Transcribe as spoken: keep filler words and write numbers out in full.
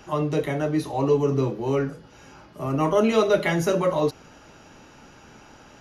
on the cannabis all over the world, uh, not only on the cancer but also